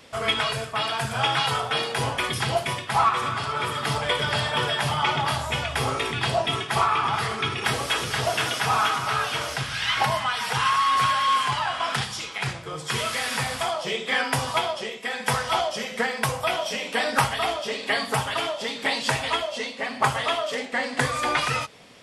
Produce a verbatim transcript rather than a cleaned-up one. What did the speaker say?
Chicken,